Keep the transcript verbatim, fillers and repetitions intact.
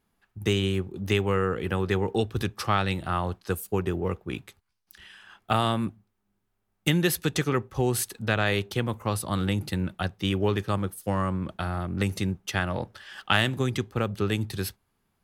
they they were you know they were open to trialing out the four day work week. Um, in this particular post that I came across on LinkedIn at the World Economic Forum um, LinkedIn channel, I am going to put up the link to this